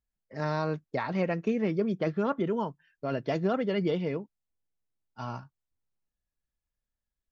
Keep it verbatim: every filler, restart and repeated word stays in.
À, trả theo đăng ký thì giống như trả góp vậy đúng không, gọi là trả góp để cho nó dễ hiểu. À,